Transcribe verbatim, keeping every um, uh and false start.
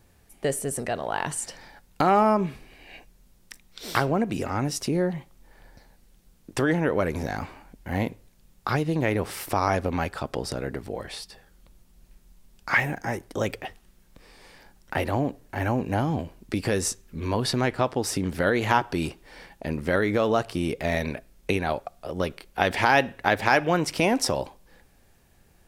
this isn't going to last? Um, I want to be honest here. three hundred weddings now, right? I think I know five of my couples that are divorced. I, I like, I don't, I don't know, because most of my couples seem very happy and very go lucky. And, you know, like I've had, I've had ones cancel,